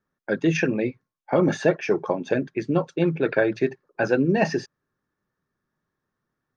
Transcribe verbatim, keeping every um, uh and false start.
Additionally, homosexual content is not implicated as a necessary